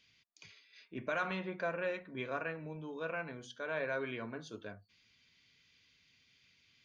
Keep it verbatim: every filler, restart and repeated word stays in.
Ipar-amerikarrek Bigarren Mundu Gerran euskara erabili omen zuten.